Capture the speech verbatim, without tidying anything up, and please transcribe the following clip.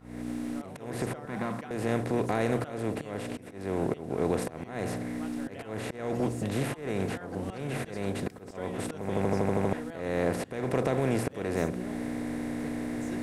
Então, se for pegar, por exemplo, aí no caso o que eu acho que fez eu, eu, eu gostar mais, é que eu achei algo diferente, algo bem diferente do que eu estava acostumado. É, você pega o protagonista, por exemplo.